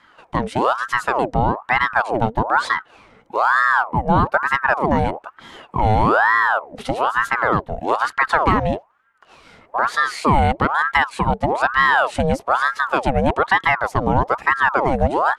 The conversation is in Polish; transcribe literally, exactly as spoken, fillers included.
Także jeździcie sobie po perynocie autobusie. Wow, no to bez wywrotu najęta. Wow, przyszło ze samolotu, jedziesz pociągami. Musisz się pamiętać o tym, żeby się nie spożyczyć, żeby nie poczekać do samolotu, tylko do niego,